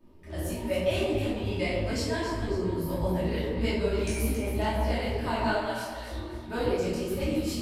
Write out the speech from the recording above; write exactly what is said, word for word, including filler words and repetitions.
Asit ve el teminiyle vajinal kuruluğunuzu onarır ve bölgeyi streslendirerek kayganlaştırır. Böylece cinsel ilişki